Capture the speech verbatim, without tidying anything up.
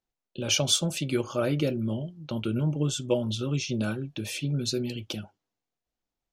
La chanson figurera également dans de nombreuses bandes originales de films américains.